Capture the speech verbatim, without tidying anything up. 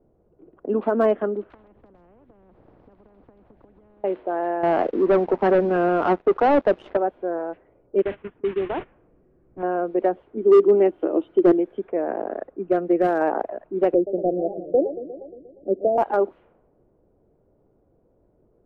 Lujama ejan duz eta iraunko jaren uh, azoka eta pixka bat uh, erazizteio bat. Uh, beraz, hiru egunez ostiraletik uh, igandera iragaiten da. Eta hau